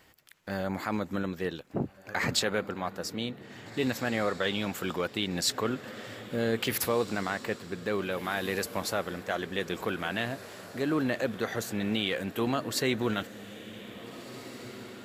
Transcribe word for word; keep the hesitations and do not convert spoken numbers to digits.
محمد من المذيل، أحد شباب المعتصمين. لنا ثمانية وأربعين يوم في القواطين الناس الكل. كيف تفاوضنا مع كاتب الدولة ومع لي ريسبونسابل نتاع البلاد الكل، معناها قالوا لنا ابدوا حسن النية انتوما وسيبوا لنا